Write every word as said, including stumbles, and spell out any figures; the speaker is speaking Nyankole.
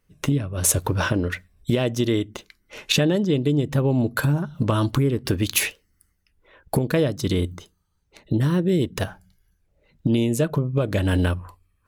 tiyabaasa kubihanura. Yagira eti shana ngyende nyetaba omuka bampwire tubicwe. Konka yagira eti nabeeta ninza kubibagana nabo